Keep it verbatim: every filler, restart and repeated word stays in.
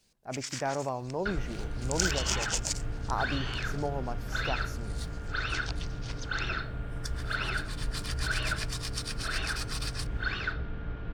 aby ti daroval nový život, nový začiatok a aby si mohol mať vzťah s ním.